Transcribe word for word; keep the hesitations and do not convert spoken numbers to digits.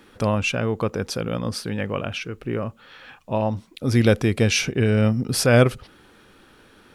talanságokat egyszerűen a szőnyeg alá söpri a, a, az illetékes ö, szerv.